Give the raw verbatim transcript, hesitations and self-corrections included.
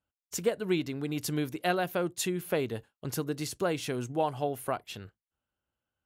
To get the reading, we need to move the L F O two fader until the display shows one whole fraction.